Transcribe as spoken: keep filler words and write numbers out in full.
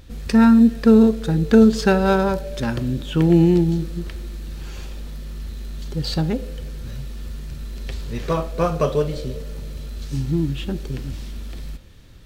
战斗战斗沙战中。Tu savais? Mais pas, pas, pas toi d'ici. Mmh, chanter.